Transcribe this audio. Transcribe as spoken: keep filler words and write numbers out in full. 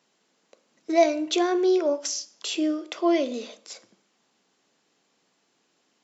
Then Jamie walks to toilet.